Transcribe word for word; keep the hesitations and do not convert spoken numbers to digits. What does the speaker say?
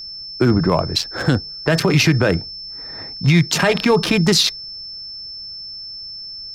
Uber drivers. That's what you should be. You take your kid to